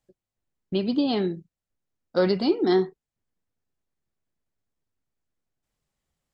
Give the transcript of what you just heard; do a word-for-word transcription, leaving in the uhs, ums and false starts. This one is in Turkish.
Ne bileyim. Öyle değil mi?